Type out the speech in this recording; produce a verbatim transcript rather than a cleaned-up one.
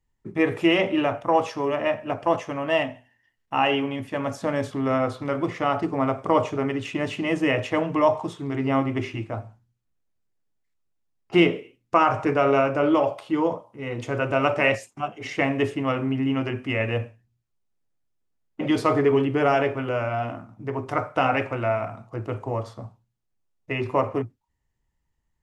perché l'approccio è- l'approccio non è hai un'infiammazione sul, sul nervo sciatico, ma l'approccio da medicina cinese è c'è un blocco sul meridiano di vescica che parte dal- dall'occhio, eh, cioè da- dalla testa e scende fino al millino del piede. Quindi io so che devo liberare quel, devo trattare quella- quel percorso e il corpo.